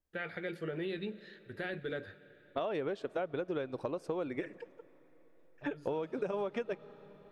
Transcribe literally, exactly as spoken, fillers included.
بتاع الحاجه الفلانيه دي بتاعت بلادها. اه يا باشا، بتاع بلاده، لانه خلاص هو اللي جاي. هو كده، بالظبط. هو كده.